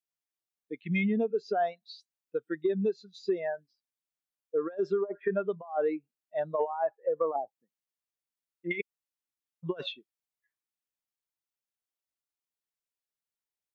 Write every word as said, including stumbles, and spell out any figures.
the communion of the saints, the forgiveness of sins, the resurrection of the body, and the life everlasting. Bless you.